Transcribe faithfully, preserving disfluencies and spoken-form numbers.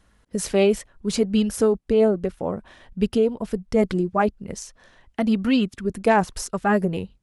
His face, which had been so pale before, became of a deadly whiteness, and he breathed with gasps of agony.